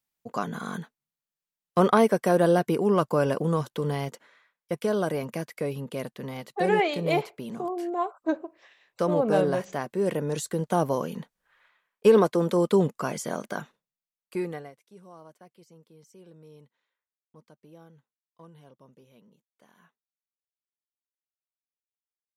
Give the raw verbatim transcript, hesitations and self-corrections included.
mukanaan. On aika käydä läpi ullakoille unohtuneet ja kellarien kätköihin kertyneet pölyttyneet pinot. Tomu pöllähtää pyörremyrskyn tavoin. Ilma tuntuu tunkkaiselta. Kyyneleet kihoavat väkisinkin silmiin, mutta pian on helpompi hengittää.